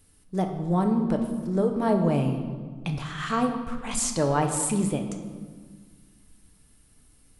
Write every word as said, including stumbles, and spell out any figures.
Let one but float my way, and high presto I seize it.